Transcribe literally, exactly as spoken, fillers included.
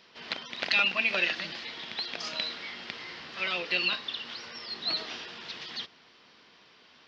काम पनि गरेको थिएँ एउटा होटलमा।